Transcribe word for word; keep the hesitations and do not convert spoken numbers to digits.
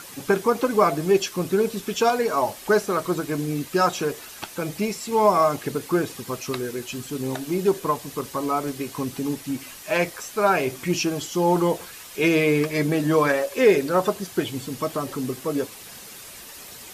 Per quanto riguarda invece i contenuti speciali, oh, questa è la cosa che mi piace tantissimo, anche per questo faccio le recensioni in un video, proprio per parlare dei contenuti extra, e più ce ne sono e, e meglio è. E nella fattispecie mi sono fatto anche un bel po' di